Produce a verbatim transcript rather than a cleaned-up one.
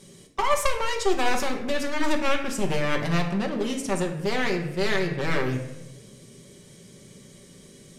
Also, mind you, there's a, there's a lot of hypocrisy there, and that the Middle East has a very, very, very